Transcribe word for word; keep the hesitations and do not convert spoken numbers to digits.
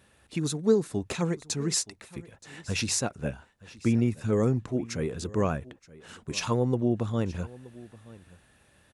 He was a willful, characteristic figure as she sat there, beneath her own portrait as a bride, which hung on the wall behind her.